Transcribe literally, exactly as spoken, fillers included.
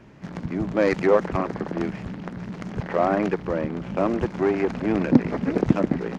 You've made your contribution to trying to bring some degree of unity to the country.